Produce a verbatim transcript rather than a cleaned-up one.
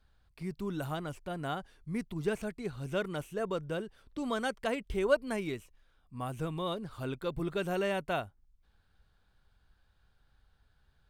की तू लहान असताना मी तुझ्यासाठी हजर नसल्याबद्दल तू मनात काही ठेवत नाहीयेस. माझं मन हलकं फुलकं झालंय आता.